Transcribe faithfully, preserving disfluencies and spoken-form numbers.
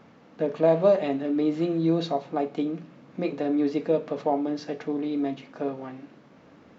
the clever and amazing use of lighting made the musical performance a truly magical one